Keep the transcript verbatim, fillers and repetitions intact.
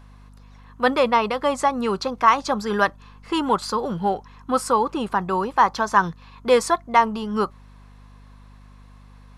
Vấn đề này đã gây ra nhiều tranh cãi trong dư luận khi một số ủng hộ, một số thì phản đối và cho rằng đề xuất đang đi ngược